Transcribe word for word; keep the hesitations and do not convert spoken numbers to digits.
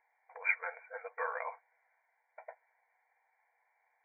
establishments in the borough.